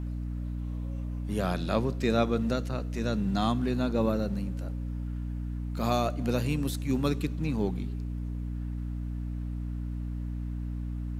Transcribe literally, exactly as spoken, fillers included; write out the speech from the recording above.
या अल्लाह वो तेरा बंदा था, तेरा नाम लेना गवारा नहीं था। कहा इब्राहीम उसकी उम्र कितनी होगी?